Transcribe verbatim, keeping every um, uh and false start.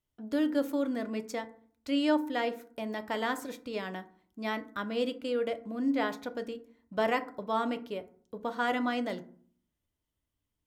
അബ്ദുൾ ഗഫൂർ നിർമ്മിച്ച tree of life എന്ന കലാസൃഷ്ടിയാണ് ഞാൻ അമേരിക്കയുടെ മുൻ രാഷ്ട്രപതി ബരാക് ഒബാമയ്ക്ക് ഉപഹാരമായി നൽകിയത്.